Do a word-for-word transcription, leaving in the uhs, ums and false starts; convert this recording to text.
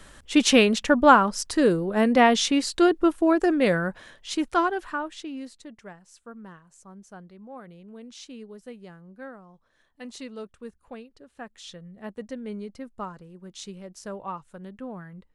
She changed her blouse, too, and as she stood before the mirror, she thought of how she used to dress for Mass on Sunday morning when she was a young girl, and she looked with quaint affection at the diminutive body which she had so often adorned.